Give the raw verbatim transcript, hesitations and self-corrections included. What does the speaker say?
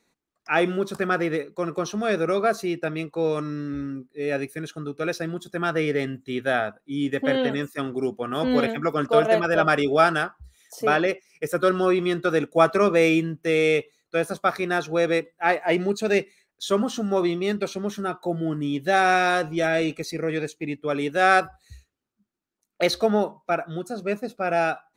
hay mucho tema de, con el consumo de drogas y también con eh, adicciones conductuales, hay mucho tema de identidad y de pertenencia mm. a un grupo, ¿no? Mm, Por ejemplo, con todo correcto. el tema de la marihuana, sí. ¿vale? Está todo el movimiento del cuatro veinte, todas estas páginas web, hay, hay mucho de... Somos un movimiento, somos una comunidad y hay que sí rollo de espiritualidad. Es como, para, muchas veces para